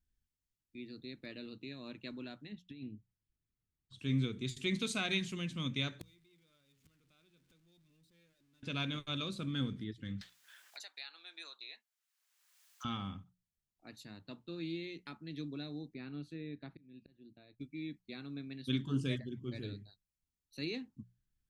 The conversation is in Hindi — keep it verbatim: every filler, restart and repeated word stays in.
कीज होती है, पेडल होती है, और क्या बोला आपने? स्ट्रिंग। स्ट्रिंग्स होती है। स्ट्रिंग्स तो सारे इंस्ट्रूमेंट्स में होती है, आप कोई भी इंस्ट्रूमेंट उतारो जब तक वो मुंह से ना चलाने वाला हो, सब में होती है स्ट्रिंग्स। अच्छा, पियानो में भी होती है? हाँ। अच्छा, तब तो ये आपने जो बोला वो पियानो से काफी मिलता जुलता है, क्योंकि पियानो में मैंने सुना बिल्कुल सही, पेडल बिल्कुल पेडल सही। होता है। सही है।